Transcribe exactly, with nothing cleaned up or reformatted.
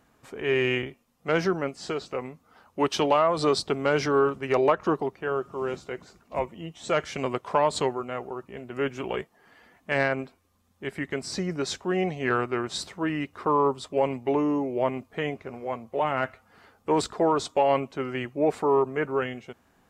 a measurement system which allows us to measure the electrical characteristics of each section of the crossover network individually. And if you can see the screen here, there's three curves, one blue, one pink, and one black. Those correspond to the woofer mid-range.